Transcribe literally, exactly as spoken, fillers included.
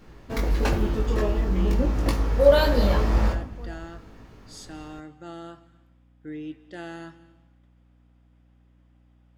Orangnya. Sarva Rita